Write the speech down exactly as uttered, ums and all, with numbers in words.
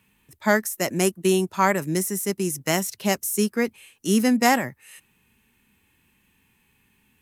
with perks that make being part of Mississippi's best-kept secret even better.